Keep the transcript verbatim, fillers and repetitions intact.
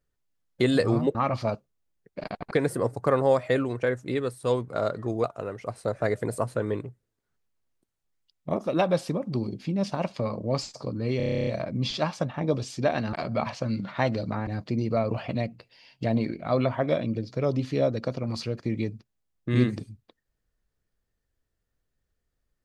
الا اه، وممكن اعرف أ- الناس تبقى مفكره ان هو حلو ومش عارف ايه، بس هو بيبقى جوه لأ، انا مش احسن حاجه، في ناس احسن مني. اه لا، بس برضو في ناس عارفه واثقه اللي هي مش احسن حاجه، بس لا انا ابقى احسن حاجه معانا، هبتدي بقى اروح هناك. يعني اقول لك حاجه، انجلترا دي فيها دكاتره مصريه كتير جدا امم. جدا.